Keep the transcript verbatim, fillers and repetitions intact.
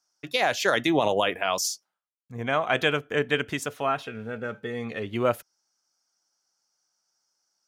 Like, yeah, sure, I do want a lighthouse. You know, I did a I did a piece of Flash and it ended up being a U F O.